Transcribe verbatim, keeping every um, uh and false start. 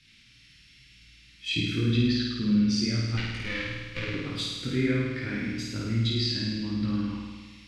Ŝi fuĝis kun sia patro el Aŭstrio kaj instaliĝis en Londono.